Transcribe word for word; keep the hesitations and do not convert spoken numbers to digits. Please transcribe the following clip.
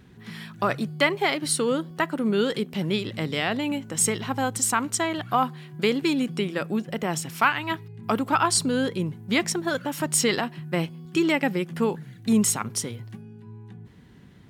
Og i den her episode, der kan du møde et panel af lærlinge, der selv har været til samtale og velvilligt deler ud af deres erfaringer. Og du kan også møde en virksomhed, der fortæller, hvad de lægger vægt på i en samtale.